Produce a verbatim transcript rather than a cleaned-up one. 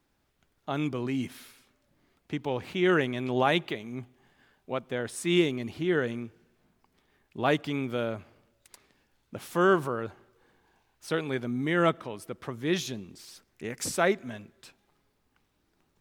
unbelief. People hearing and liking what they're seeing and hearing, liking the, the fervor, certainly the miracles, the provisions, the excitement.